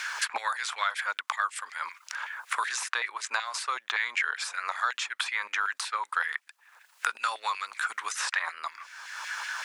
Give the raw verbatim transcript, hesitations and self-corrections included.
More, his wife had to part from him, for his state was now so dangerous and the hardships he endured so great that no woman could withstand them.